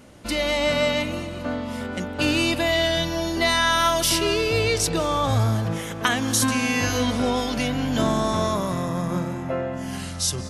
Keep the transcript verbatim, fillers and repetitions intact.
Day, and even now she's gone, I'm still holding on. So